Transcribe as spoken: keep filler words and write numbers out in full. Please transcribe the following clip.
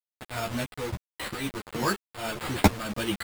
uh, Metro Trade Report. Uh, this is from my buddy